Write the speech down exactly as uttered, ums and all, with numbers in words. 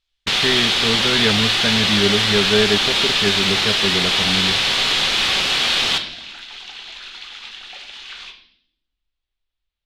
Que todos deberíamos tener ideologías de derecha porque eso es lo que apoya a la familia.